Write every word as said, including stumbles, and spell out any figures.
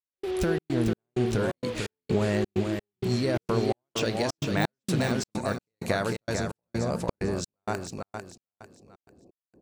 thirty or nine thirty when, yeah, for launch, I guess it matters to them. Some archaic advertising is not, is not, is not, is not.